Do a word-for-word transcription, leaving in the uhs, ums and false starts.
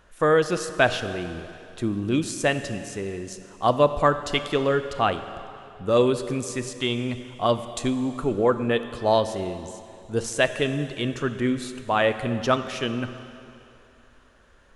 refers especially to loose sentences of a particular type, those consisting of two coordinate clauses, the second introduced by a conjunction